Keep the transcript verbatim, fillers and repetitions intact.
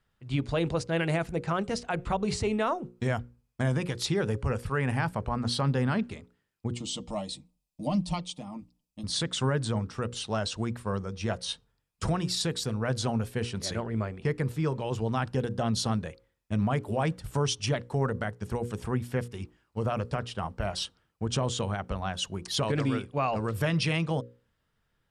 Do you play him plus nine and a half in the contest? I'd probably say no. Yeah. And I think it's here. They put a three and a half up on the Sunday night game, which was surprising. One touchdown and six red zone trips last week for the Jets. twenty-sixth in red zone efficiency. Yeah, don't remind me. Kick and field goals will not get it done Sunday. And Mike White, first Jet quarterback to throw for three fifty without a touchdown pass, which also happened last week. So the, be, well, the revenge angle.